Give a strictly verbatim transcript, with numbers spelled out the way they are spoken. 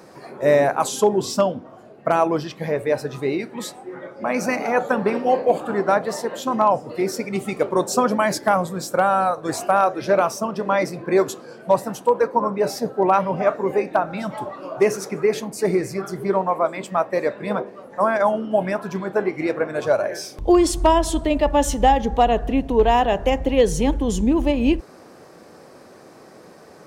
é, a solução para a logística reversa de veículos, mas é, é também uma oportunidade excepcional, porque isso significa produção de mais carros no, estra, no estado, geração de mais empregos. Nós temos toda a economia circular no reaproveitamento desses que deixam de ser resíduos e viram novamente matéria-prima. Então é um momento de muita alegria para Minas Gerais. O espaço tem capacidade para triturar até trezentos mil veículos.